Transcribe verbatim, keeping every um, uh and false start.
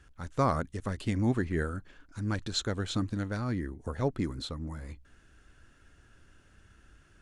I thought if I came over here, I might discover something of value or help you in some way.